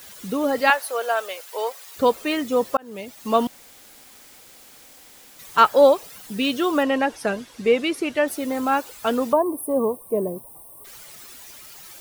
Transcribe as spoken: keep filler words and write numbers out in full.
दू हजार सोलह में ओ थोप्पील जोप्पन में मम्मू आ ओ बीजू मेननक संग बेबी सिटर सिनेमाक अनुबंध सेहो केलथि।